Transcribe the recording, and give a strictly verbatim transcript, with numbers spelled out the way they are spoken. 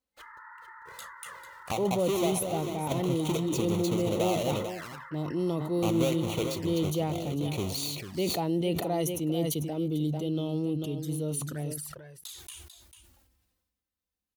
Ụbọchị Ista ka a na-eji emume ụka na nnọkọ oriri na-eji akanya, dịka ndị Kraịst na-echeta mbilite n'ọnwụ nke Jizọs Kraịst.